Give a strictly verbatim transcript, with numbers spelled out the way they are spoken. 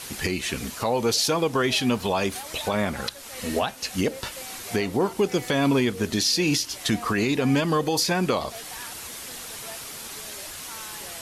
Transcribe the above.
called a Celebration of Life planner. What? Yep. They work with the family of the deceased to create a memorable send-off.